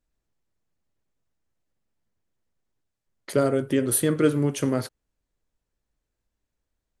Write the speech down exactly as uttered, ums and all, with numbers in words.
Claro, entiendo. Siempre es mucho más.